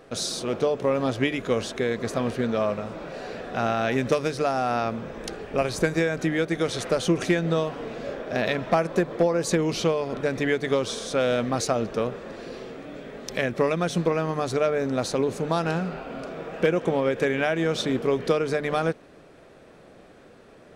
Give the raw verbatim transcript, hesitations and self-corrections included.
Sobre todo problemas víricos que, que estamos viendo ahora. Uh, y entonces la, la resistencia de antibióticos está surgiendo eh, en parte por ese uso de antibióticos eh, más alto. El problema es un problema más grave en la salud humana, pero como veterinarios y productores de animales